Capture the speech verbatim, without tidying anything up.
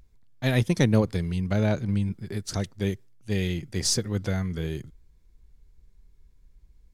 I, I think I know what they mean by that. I mean, it's like they they they sit with them. They